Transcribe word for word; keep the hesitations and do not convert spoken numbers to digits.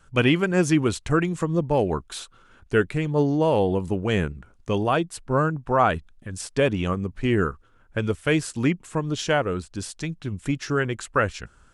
But even as he was turning from the bulwarks, there came a lull of the wind. The lights burned bright and steady on the pier, and the face leaped from the shadows, distinct in feature and expression.